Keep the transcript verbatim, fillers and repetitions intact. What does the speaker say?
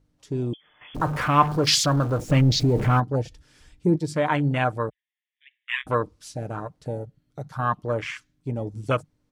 to accomplish some of the things he accomplished. He would just say, I never, never set out to accomplish, you know, the